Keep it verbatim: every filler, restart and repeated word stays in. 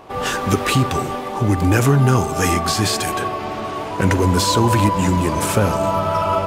The people who would never know they existed. And when the Soviet Union fell,